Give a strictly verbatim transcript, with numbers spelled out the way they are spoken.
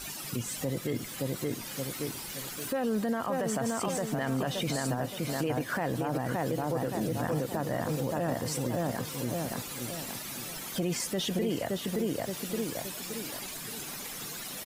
Visst är det vi, visst är det vi, visst är det vi. Följderna av dessa sistnämnda kyssar blev i själva verket både oväntade och ödesdigra. Christers brev.